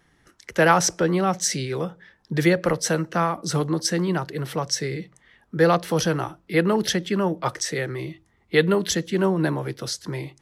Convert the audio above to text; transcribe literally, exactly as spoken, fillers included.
která splnila cíl dvě procenta zhodnocení nad inflaci, byla tvořena jednou třetinou akciemi, jednou třetinou nemovitostmi